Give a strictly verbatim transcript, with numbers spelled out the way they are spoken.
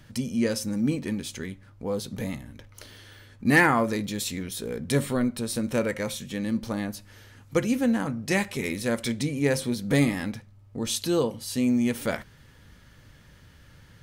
D E S in the meat industry was banned. Now they just use uh, different uh, synthetic estrogen implants, but even now, decades after D E S was banned, we're still seeing the effect.